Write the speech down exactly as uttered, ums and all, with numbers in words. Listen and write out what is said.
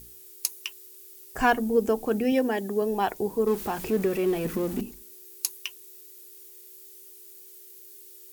Kar budho kod yueyo maduong' mar Uhuru Park yudore Nairobi.